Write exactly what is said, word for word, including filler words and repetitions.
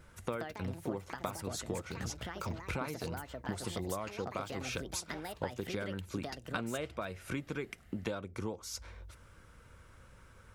third and fourth Battle Squadrons, comprising most of the larger battleships of the German fleet, and led by Friedrich der Grosse.